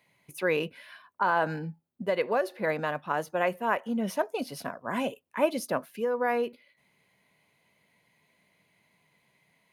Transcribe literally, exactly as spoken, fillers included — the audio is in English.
three, um, that it was perimenopause, but I thought, you know, something's just not right. I just don't feel right.